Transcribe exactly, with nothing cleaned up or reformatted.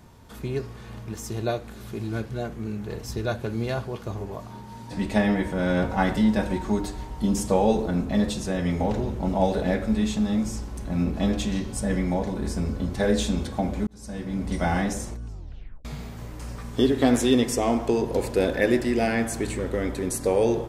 تخفيض الاستهلاك في المبنى من استهلاك المياه والكهرباء. We came with an idea that we could install an energy-saving model on all the air conditionings. An energy-saving model is an intelligent computer-saving device. Here you can see an example of the L E D lights which we are going to install.